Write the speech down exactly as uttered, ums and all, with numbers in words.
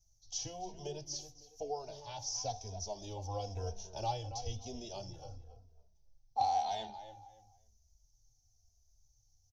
Two minutes, four and a half seconds on the over-under, and I am taking the under. I, I am...